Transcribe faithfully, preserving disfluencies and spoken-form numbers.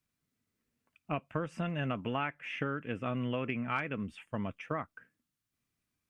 A person in a black shirt is unloading items from a truck.